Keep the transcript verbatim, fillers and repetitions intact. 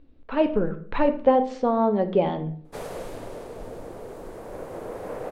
Piper, pipe that song again.